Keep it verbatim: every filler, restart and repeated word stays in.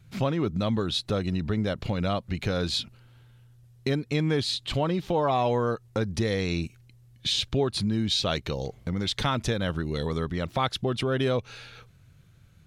Funny with numbers, Doug, and you bring that point up because in in this twenty-four hour a day sports news cycle, I mean, there's content everywhere, whether it be on Fox Sports Radio,